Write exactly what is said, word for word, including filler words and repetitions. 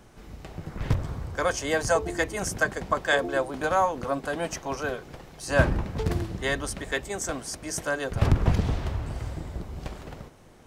Короче, я взял пехотинца, так как пока я, бля, выбирал, гранатометчика уже взяли. Я иду с пехотинцем, с пистолетом.